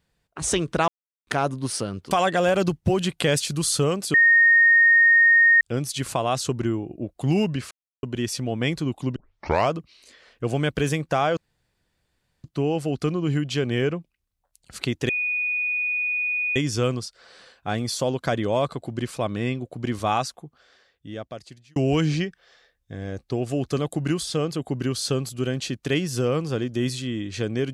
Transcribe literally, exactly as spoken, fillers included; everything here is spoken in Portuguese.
a central do mercado do Santos. Fala, galera do podcast do Santos. Antes de falar sobre o, o clube, sobre esse momento do clube, eu vou me apresentar. Eu tô voltando do Rio de Janeiro. Fiquei três, três anos aí em solo carioca, cobri Flamengo, cobri Vasco. E a partir de hoje, é, tô voltando a cobrir o Santos. Eu cobri o Santos durante três anos, ali desde janeiro